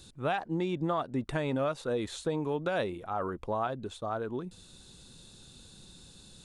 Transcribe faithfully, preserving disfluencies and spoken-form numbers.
"That need not detain us a single day," I replied decidedly.